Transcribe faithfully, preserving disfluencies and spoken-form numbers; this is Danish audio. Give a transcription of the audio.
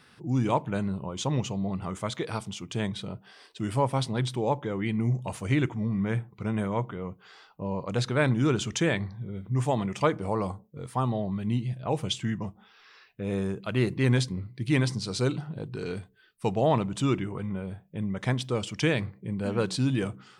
ude i oplandet og i sommerhusområden har vi faktisk haft en sortering, så, så vi får faktisk en rigtig stor opgave i nu at få hele kommunen med på den her opgave. Og, og der skal være en yderligere sortering. Nu får man jo tre beholdere fremover med ni affaldstyper, og det, det, er næsten, det giver næsten sig selv, at for borgerne betyder det jo en, en markant større sortering, end der har været tidligere,